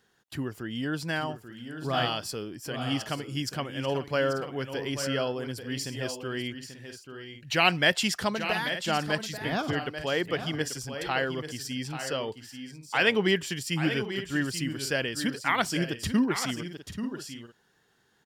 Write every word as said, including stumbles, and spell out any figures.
two or three years now. Two or three years right. Uh, so so right. he's coming. He's so coming. He's an older coming, player with an the A C L in his recent history. recent history. John Mechie's coming John back. Mechie's John Mechie's been yeah. cleared to play, but yeah. he missed his entire rookie season. So I think it'll be interesting to see who the three receiver set is. Who honestly who the two receiver.